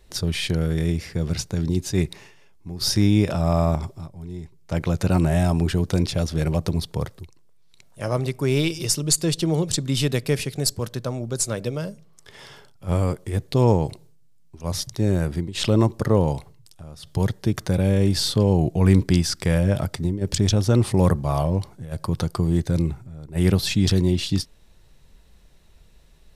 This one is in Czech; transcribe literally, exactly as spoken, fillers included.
což jejich vrstevníci musí a, a oni takhle teda ne a můžou ten čas věnovat tomu sportu. Já vám děkuji. Jestli byste ještě mohl přiblížit, jaké všechny sporty tam vůbec najdeme? Je to vlastně vymýšleno pro sporty, které jsou olympijské a k nim je přiřazen florbal jako takový ten nejrozšířenější.